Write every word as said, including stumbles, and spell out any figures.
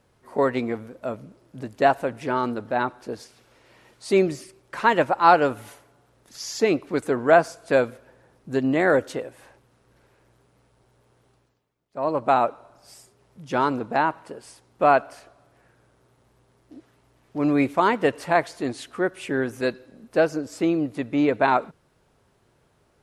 recording of, of the death of John the Baptist seems kind of out of sync with the rest of the narrative. It's all about John the Baptist. But when we find a text in Scripture that doesn't seem to be about